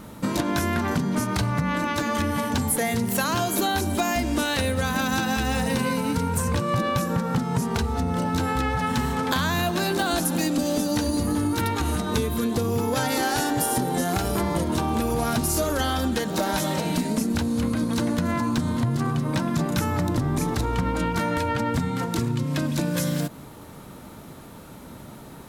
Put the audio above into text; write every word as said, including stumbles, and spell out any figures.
Ten thousand by my right, I will not be moved, even though I am surrounded. No, I'm surrounded by you.